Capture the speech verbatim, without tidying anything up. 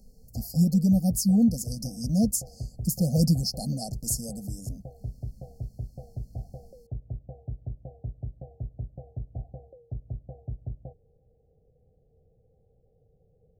Die vierte Generation des L T E-Netz ist der heutige Standard bisher gewesen.